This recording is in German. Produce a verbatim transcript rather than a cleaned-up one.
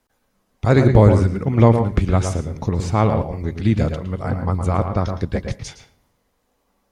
Beide Gebäude sind mit umlaufenden Pilastern in Kolossalordnung gegliedert und mit einem Mansarddach gedeckt.